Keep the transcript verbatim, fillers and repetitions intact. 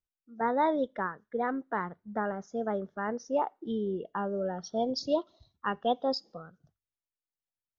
Va dedicar gran part de la seva infància i adolescència a aquest esport.